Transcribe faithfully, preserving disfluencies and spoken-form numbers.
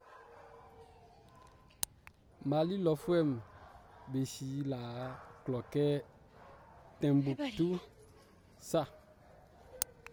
Mali lofwem beshi la cloquet Timbuktu ça